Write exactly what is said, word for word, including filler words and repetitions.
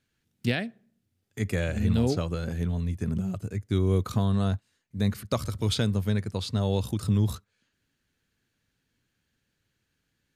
Jij? Ik uh, helemaal no. hetzelfde. Helemaal niet inderdaad. Ik doe ook gewoon... Uh, ik denk voor tachtig procent dan vind ik het al snel goed genoeg.